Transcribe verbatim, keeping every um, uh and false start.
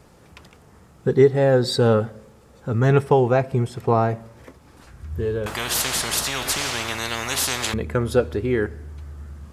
But it has uh, a manifold vacuum supply that uh, goes through some steel tubing, and then on this engine it comes up to here.